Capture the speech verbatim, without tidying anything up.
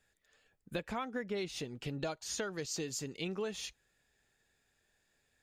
The congregation conducts services in English,